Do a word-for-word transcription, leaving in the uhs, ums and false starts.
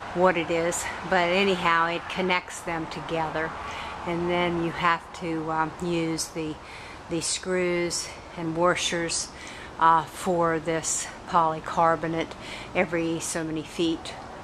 what it is, but anyhow, it connects them together. And then you have to um, use the, the screws and washers uh, for this polycarbonate every so many feet